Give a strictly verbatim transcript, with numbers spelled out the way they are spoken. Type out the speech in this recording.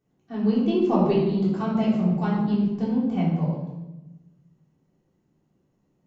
I'm waiting for Brittney to come back from Kwan Im Tng Temple.